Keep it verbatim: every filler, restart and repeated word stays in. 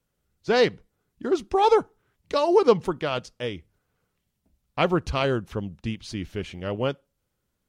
Zabe, you're his brother. Go with him, for God's sake. Hey, I've retired from deep-sea fishing. I went